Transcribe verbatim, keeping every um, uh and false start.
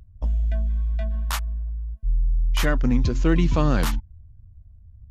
Sharpening to thirty-five.